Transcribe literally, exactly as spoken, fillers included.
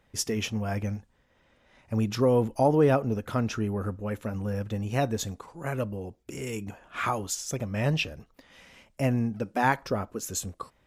station wagon. And we drove all the way out into the country where her boyfriend lived. And he had this incredible big house. It's like a mansion. And the backdrop was this incredible